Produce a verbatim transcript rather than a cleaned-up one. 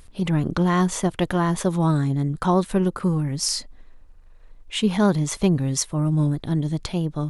He drank glass after glass of wine and called for liqueurs. She held his fingers for a moment under the table,